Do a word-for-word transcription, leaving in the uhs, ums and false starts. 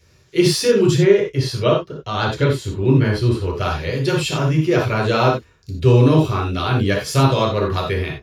اس سے مجھے اس وقت آج کل سکون محسوس ہوتا ہے جب شادی کے اخراجات دونوں خاندان یکساں طور پر اٹھاتے ہیں۔